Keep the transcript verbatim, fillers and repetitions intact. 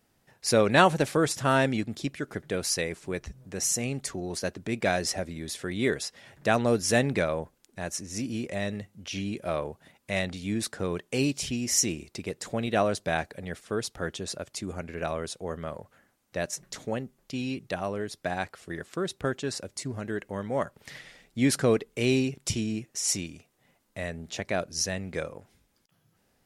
So now for the first time, you can keep your crypto safe with the same tools that the big guys have used for years. Download Zengo, that's Z E N G O, and use code A T C to get twenty dollars back on your first purchase of two hundred dollars or more. That's twenty dollars back for your first purchase of two hundred dollars or more. Use code A T C and check out Zengo.